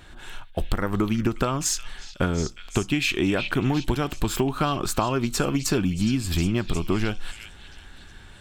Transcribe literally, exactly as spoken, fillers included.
Opravdový dotaz, totiž jak můj pořad poslouchá stále více a více lidí, zřejmě protože